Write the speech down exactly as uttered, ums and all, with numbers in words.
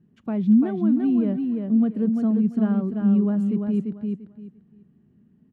os quais não havia uma tradução literal e o A C P